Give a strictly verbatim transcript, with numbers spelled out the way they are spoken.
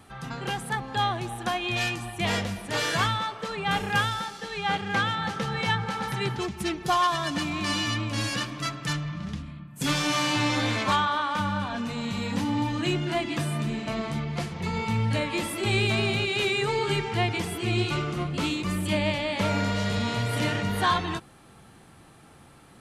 Красотой своей сердце радуя, радуя, радуя, цветут тюльпаны. Тюльпаны, улыбка весны, улыбка весны, улыбка весны, и все сердца влюблены.